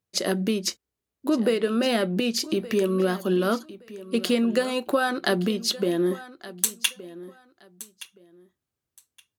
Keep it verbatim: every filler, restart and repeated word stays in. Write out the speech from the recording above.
abic gubedo me abic i piem nywako lok i kin gangi kwan abic bene.